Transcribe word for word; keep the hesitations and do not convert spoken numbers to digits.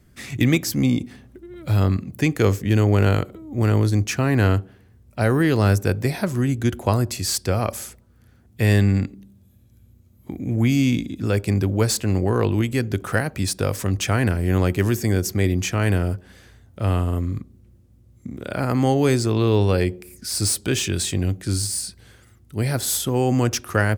It makes me um, think of, you know, when I, when I was in China, I realized that they have really good quality stuff. And we, like in the Western world, we get the crappy stuff from China, you know, like everything that's made in China. Um, I'm always a little like suspicious, you know, because we have so much crap